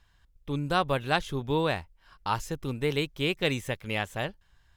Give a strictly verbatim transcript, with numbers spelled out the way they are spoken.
तुं'दा बडला शुभ होऐ। अस तुं'दे लेई केह् करी सकने आं, सर?